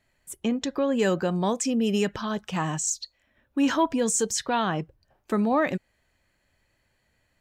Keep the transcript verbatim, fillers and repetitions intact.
Integral Yoga Multimedia Podcast. We hope you'll subscribe. For more information,